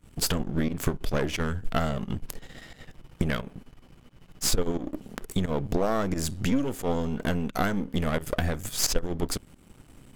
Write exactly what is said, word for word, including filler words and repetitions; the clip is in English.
don't read for pleasure. Um, you know, so, you know, a blog is beautiful, and, and I'm, you know, I've, I have several books